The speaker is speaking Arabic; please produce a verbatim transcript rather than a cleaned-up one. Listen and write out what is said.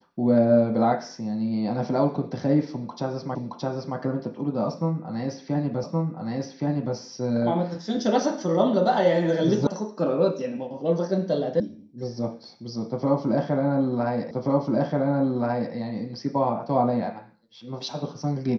وبالعكس يعني انا في الاول كنت خايف وما كنتش عايز اسمع ما كنتش عايز اسمع الكلام اللي انت بتقوله ده اصلا. انا اسف يعني بس اصلا انا اسف يعني بس ما ما تدفنش راسك في الرملة بقى، يعني غليت تاخد قرارات، يعني ما هو في الأول وفي الآخر أنت اللي هتدفن. بالظبط بالظبط. في الاول وفي الاخر انا اللي هي... في الاول وفي الاخر انا اللي هي... يعني المصيبه هتقع عليا انا، مش ما فيش حد خسران غيري.